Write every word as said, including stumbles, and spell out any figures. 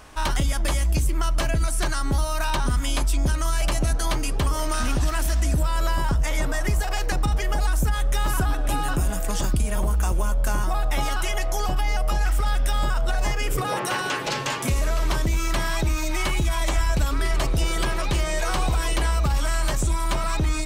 Ella es bellaquísima pero no se enamora. A mí chinga no hay que darte un diploma. Ninguna se te iguala. Ella me dice vete papi me la saca, saca. Y me va la flow Shakira waka waka, waka. Ella tiene culo bello pero es flaca. La baby flaca. Quiero manina, nini, ya, ya. Dame tequila, no quiero vaina. Baila, le subo a la mía.